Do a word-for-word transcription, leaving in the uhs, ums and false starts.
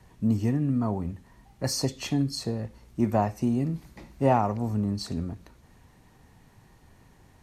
negren mawin, ass-a ččan-tt ibeɛtiyen, iɛerbuben inselmen.